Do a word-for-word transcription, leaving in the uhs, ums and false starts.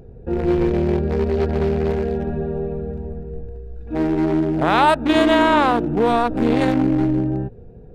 I've been out walking